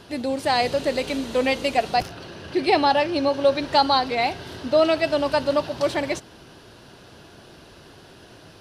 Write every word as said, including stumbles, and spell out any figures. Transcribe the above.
इतनी दूर से आए तो थे लेकिन डोनेट नहीं कर पाए क्योंकि हमारा हीमोग्लोबिन कम आ गया है। दोनों के दोनों का दोनों कुपोषण के